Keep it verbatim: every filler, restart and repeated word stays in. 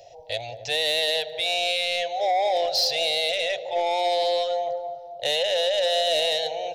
امتى بموسيقون